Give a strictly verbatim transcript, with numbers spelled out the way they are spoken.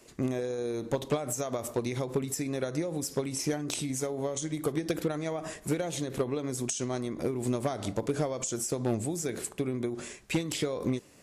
Pod plac zabaw podjechał policyjny radiowóz. Policjanci zauważyli kobietę, która miała wyraźne problemy z utrzymaniem równowagi. Popychała przed sobą wózek, w którym był pięcio